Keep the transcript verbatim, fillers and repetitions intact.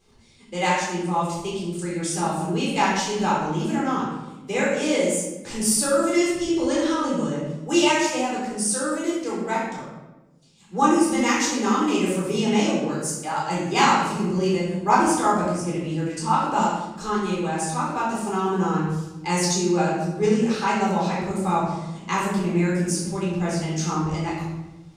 that actually involved thinking for yourself. And we've actually got, believe it or not, there is conservative people in Hollywood. We actually have a conservative director, one who's been actually nominated for V M A Awards. Uh, and yeah, if you can believe it, Robbie Starbuck is going to be here to talk about Kanye West, talk about the phenomenon as to uh, really high-level, high-profile African Americans supporting President Trump, and that